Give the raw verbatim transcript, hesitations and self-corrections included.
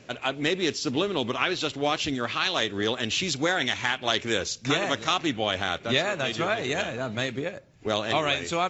Uh, maybe it's subliminal, but I was just watching your highlight reel, and she's wearing a hat like this, kind yeah, of a yeah. copy boy hat. That's yeah, that's right. Yeah, that may be it. Well, anyway. All right, so I'm